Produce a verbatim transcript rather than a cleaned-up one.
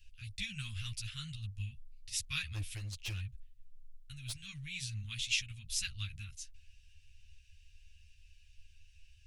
I do know how to handle a boat, despite my friend's jibe, and there was no reason why she should have upset like that.